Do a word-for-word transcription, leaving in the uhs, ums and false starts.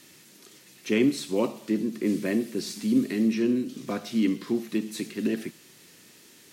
James Watt didn't invent the steam engine, but he improved it significantly.